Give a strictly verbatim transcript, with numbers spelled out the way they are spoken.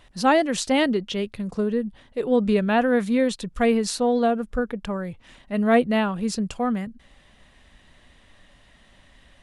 As I understand it, Jake concluded, it will be a matter of years to pray his soul out of purgatory, and right now he's in torment.